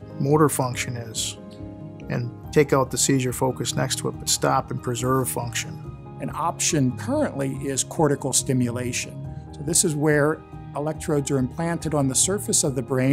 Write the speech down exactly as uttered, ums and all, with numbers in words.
motor function is, and take out the seizure focus next to it, but stop and preserve function. An option currently is cortical stimulation. So this is where electrodes are implanted on the surface of the brain